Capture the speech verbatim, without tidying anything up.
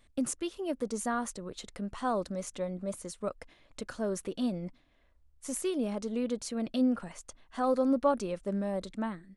In speaking of the disaster which had compelled Mister and Missus Rook to close the inn, Cecilia had alluded to an inquest held on the body of the murdered man.